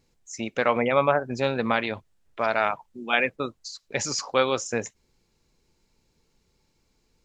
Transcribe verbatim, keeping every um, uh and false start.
Sí, pero me llama más la atención el de Mario para jugar esos, esos juegos. es-